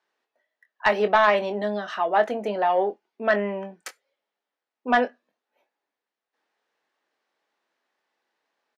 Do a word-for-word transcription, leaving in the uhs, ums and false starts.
อธิบายนิดนึงอะค่ะว่าจริงๆแล้วมันมัน